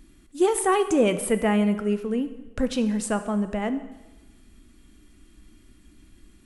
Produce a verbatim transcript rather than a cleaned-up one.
"Yes, I did," said Diana gleefully, perching herself on the bed.